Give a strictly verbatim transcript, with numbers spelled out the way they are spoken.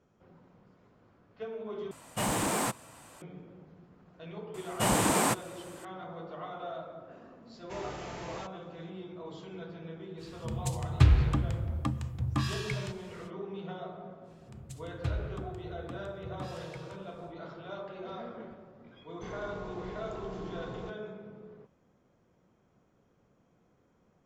كم وجب أن يقبل على الله سبحانه وتعالى سواء في القرآن الكريم أو سنة النبي صلى الله عليه وسلم، يفهم من علومها ويتأدب بآدابها ويتخلق بأخلاقها ويحاول